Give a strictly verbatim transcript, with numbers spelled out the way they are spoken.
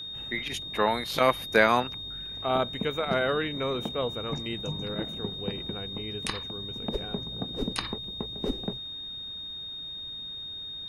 Are you just throwing stuff down? Uh, because I already know the spells, I don't need them. They're extra weight, and I need as much room as I can.